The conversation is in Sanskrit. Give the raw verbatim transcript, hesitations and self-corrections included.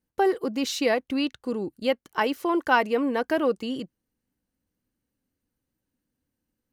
एप्पल् उद्दिश्य ट्वीट् कुरु यत् ऐफोन् कार्यं न करोति इति।